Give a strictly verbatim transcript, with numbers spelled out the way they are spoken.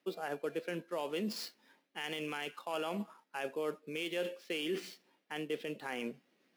I have got different province, and in my column I've got major sales and different time.